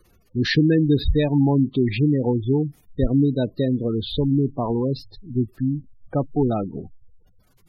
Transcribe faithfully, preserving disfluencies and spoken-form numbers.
Le chemin de fer Monte Generoso permet d'atteindre le sommet par l'ouest depuis Capolago.